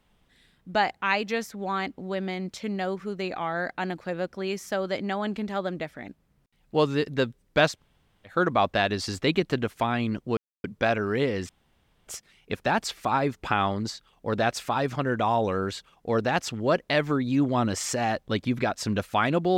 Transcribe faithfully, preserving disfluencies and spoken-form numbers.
But I just want women to know who they are unequivocally so that no one can tell them different. Well, the the best I heard about that is, is they get to define what better is. If that's five pounds or that's five hundred dollars or that's whatever you want to set, like you've got some definable